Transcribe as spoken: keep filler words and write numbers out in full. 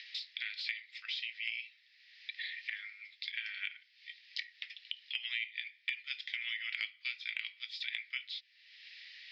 Uh, same for C V. And uh, only in, inputs can only go to outputs and outputs to inputs.